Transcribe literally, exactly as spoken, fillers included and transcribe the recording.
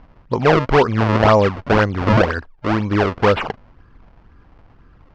But more important than the knowledge that Graham desired, was the other question.